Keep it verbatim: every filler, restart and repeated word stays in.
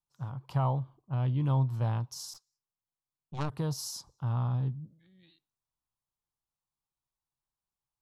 uh, Cal, uh, you know that Lucas uh,